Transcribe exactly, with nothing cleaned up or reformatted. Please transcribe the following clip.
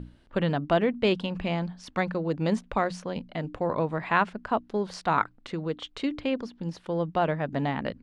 Put in a buttered baking pan, sprinkle with minced parsley, and pour over half a cupful of stock to which two tablespoons full of butter have been added.